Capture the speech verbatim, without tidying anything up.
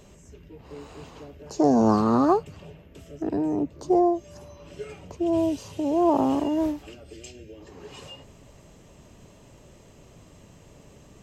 좋아. 응, 저, 저, 좋아.